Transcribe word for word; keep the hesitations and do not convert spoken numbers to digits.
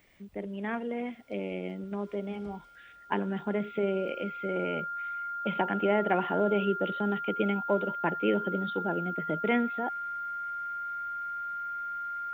interminables, eh, no tenemos a lo mejor ese, ese, esa cantidad de trabajadores y personas que tienen otros partidos, que tienen sus gabinetes de prensa.